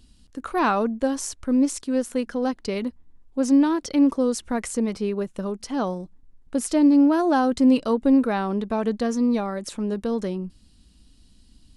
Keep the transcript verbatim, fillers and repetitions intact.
The crowd, thus promiscuously collected, was not in close proximity with the hotel, but standing well out in the open ground about a dozen yards from the building.